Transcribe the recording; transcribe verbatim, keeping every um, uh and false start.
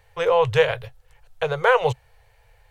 all dead, and the mammals